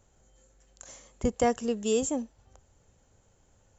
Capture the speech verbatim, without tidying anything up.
ты так любезен